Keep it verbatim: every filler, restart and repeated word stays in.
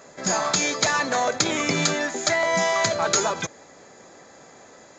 He cannot deal, say.